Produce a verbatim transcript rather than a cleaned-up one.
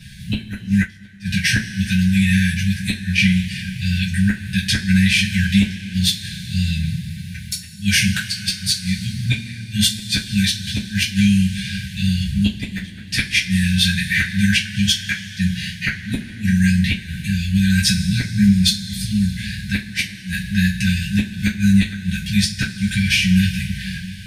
Did a trip with an elite edge, with energy, uh, grit, determination, or details, um, emotional consistency. Those things at place, the players know uh, what the expectation is and how they're supposed to act and how we do it around here, uh, whether that's in the locker room, on the floor, that, that, that uh, leave the value that please, that you cost you nothing.